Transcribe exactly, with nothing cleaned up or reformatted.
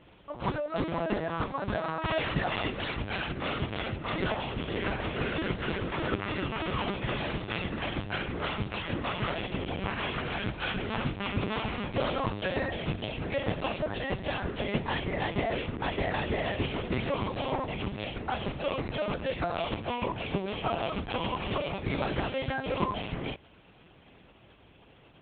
Iba caminando